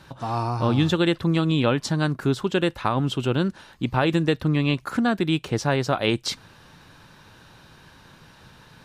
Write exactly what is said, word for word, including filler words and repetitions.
아. 어, 윤석열 대통령이 열창한 그 소절의 다음 소절은 이 바이든 대통령의 큰아들이 개사해서 애칭